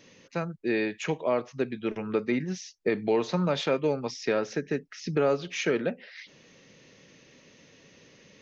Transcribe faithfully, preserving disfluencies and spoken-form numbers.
Zaten e, çok artıda bir durumda değiliz. E, borsanın aşağıda olması, siyaset etkisi birazcık şöyle.